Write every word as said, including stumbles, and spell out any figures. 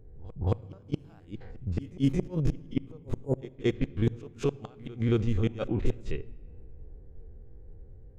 ইতিমধ্যে একটি বিরোধী হইয়া উঠেছে।